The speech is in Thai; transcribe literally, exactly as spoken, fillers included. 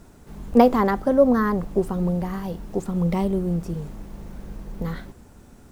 ในฐานะเพื่อนร่วมงานกูฟังมึงได้กูฟังมึงได้เลยจริงๆนะ